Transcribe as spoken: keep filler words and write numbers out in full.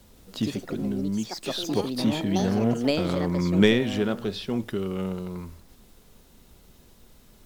économique, sportif évidemment, mais j'ai l'impression que